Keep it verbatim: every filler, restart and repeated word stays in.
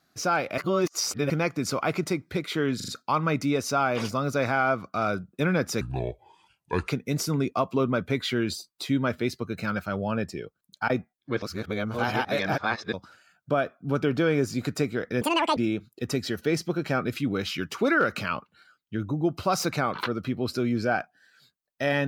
S I, it's connected, so I could take pictures on my D S I, and as long as I have an internet signal, I can instantly upload my pictures to my Facebook account if I wanted to. I with again, I, I, I, I, but what they're doing is you could take your internet I D, it takes your Facebook account if you wish, your Twitter account, your Google Plus account for the people who still use that, and